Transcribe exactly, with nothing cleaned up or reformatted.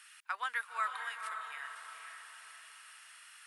I wonder who are going from here.